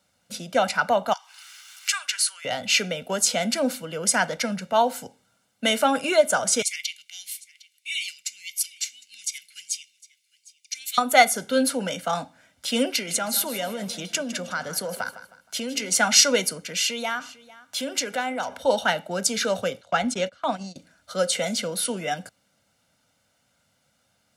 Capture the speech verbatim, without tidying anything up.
题调查报告。政治溯源是美国前政府留下的政治包袱，美方越早卸下这个包袱，越有助于走出目前困境。中方再次敦促美方停止将溯源问题政治化的做法，停止向世卫组织施压，停止干扰破坏国际社会团结抗疫和全球溯源。